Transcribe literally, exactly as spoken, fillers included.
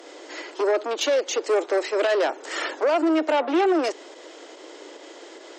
Его отмечают четвёртого февраля. Главными проблемами